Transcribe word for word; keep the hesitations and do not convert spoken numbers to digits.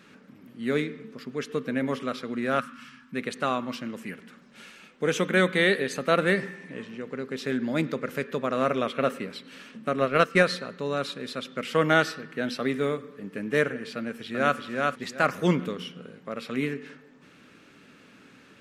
Y hoy, por supuesto, tenemos la seguridad de que estábamos en lo cierto. Por eso creo que esta tarde, yo creo que es el momento perfecto para dar las gracias. Dar las gracias a todas esas personas que han sabido entender esa necesidad, necesidad de estar juntos para salir